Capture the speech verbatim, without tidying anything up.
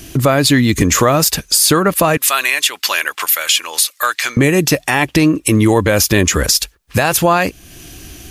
advisor you can trust, certified financial planner professionals are committed to acting in your best interest. That's why